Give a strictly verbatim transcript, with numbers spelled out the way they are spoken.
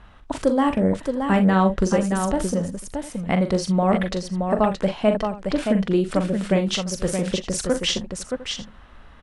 Of the latter, of the latter I now possess, I now the, specimen, the specimen, and it is marked, it is marked about the head about the differently head from the French, from the specific, French description. description.